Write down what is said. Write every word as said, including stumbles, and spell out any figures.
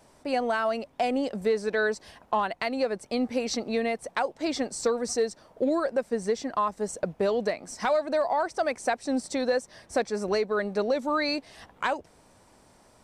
Be allowing any visitors on any of its inpatient units, outpatient services, or the physician office buildings. However, there are some exceptions to this, such as labor and delivery, out